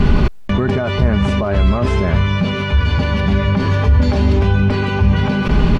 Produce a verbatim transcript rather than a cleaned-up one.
Bird got pants by a Mustang.